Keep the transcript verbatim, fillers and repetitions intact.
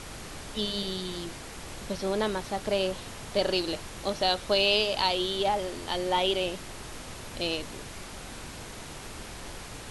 y pues hubo una masacre terrible. O sea, fue ahí al, al aire, eh,